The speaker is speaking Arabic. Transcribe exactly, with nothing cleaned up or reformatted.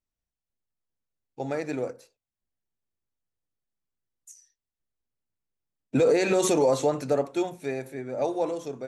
هما ايه دلوقتي؟ لو ايه الاقصر واسوان؟ انت ضربتهم في في اول اقصر.